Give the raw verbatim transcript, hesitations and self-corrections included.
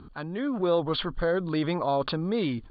A new will was prepared, leaving all to me.